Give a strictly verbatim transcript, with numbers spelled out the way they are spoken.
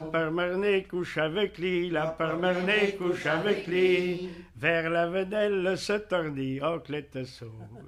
Père Marnet couche avec lui, la Père Marnet couche avec lui, vers la vedelle se tordit, oh, clette sauve.